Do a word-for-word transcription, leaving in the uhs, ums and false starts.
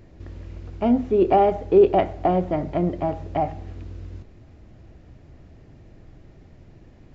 N C S A X S and N S F